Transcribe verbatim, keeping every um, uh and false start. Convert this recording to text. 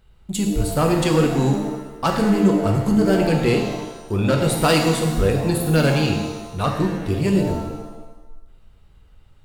ప్రస్తావించే వరకు అతను నేను అనుకున్న దానికంటే ఉన్నత స్థాయి కోసం ప్రయత్నిస్తున్నారని నాకు తెలియలేదు.